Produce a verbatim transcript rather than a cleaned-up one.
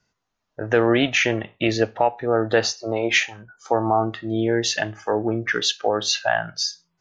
The region is a popular destination for mountaineers and for winter sports fans.